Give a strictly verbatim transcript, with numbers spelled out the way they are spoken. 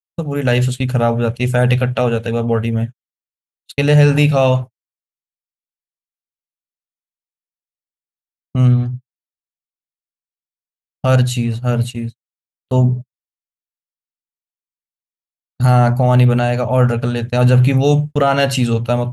तो पूरी लाइफ उसकी खराब हो जाती है, फैट इकट्ठा हो जाता है बॉडी में। उसके लिए हेल्दी खाओ। हम्म। हर चीज हर चीज। तो हाँ, कौन ही बनाएगा, ऑर्डर कर लेते हैं, और जबकि वो पुराना चीज होता है।